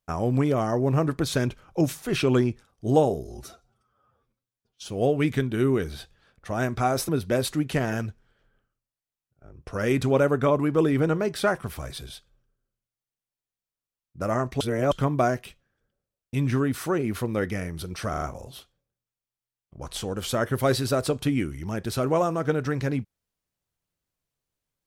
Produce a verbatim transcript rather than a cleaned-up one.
And we are one hundred percent officially lulled. So all we can do is try and pass them as best we can, and pray to whatever God we believe in, and make sacrifices that our players come back injury-free from their games and travels. What sort of sacrifices, that's up to you. You might decide, well, I'm not going to drink any